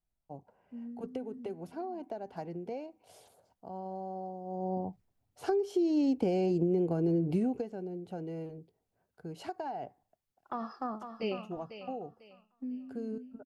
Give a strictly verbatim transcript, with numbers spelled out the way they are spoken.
어 고때고때 고 음. 상황에 따라 다른데 어 상시되어 있는 거는 뉴욕에서는 저는 그 샤갈 아하. 네. 좋았고 그 음.